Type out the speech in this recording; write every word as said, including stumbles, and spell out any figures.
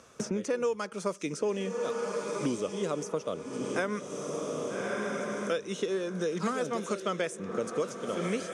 Nintendo, Microsoft gegen Sony, ja. Loser. Die haben es verstanden. Ähm, ich äh, ich mache erstmal kurz beim Besten, ganz kurz. Genau. Für mich